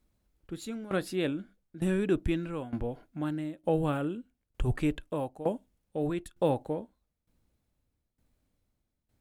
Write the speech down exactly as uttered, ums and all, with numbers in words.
To chieng' moro achiel ne oyudo pien rombo mane owal to oket oko, owit oko.